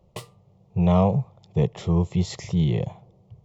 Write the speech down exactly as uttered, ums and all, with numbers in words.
Now the truth is clear.